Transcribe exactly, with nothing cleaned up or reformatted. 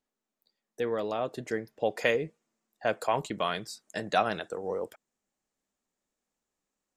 They were allowed to drink pulque, have concubines, and dine at the royal palace.